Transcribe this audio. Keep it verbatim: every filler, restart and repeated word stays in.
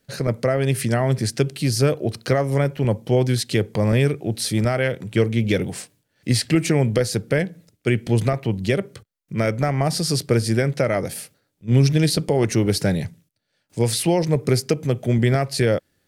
направени финалните стъпки за открадването на Пловдивския панаир от свинаря Георги Гергов. Изключен от БСП, припознат от ГЕРБ, на една маса с президента Радев. Нужни ли са повече обяснения? В сложна престъпна комбинация